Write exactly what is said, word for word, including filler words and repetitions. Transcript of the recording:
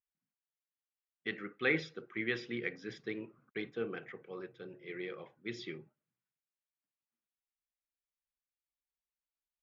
It replaced the previously existing Greater Metropolitan Area of Viseu.